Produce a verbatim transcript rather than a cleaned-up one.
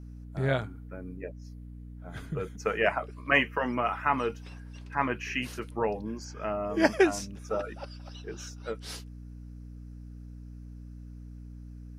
yeah, um, then yes. Um, but uh, yeah, made from uh, hammered, hammered sheet of bronze. Um, yes. And uh, it's. Uh,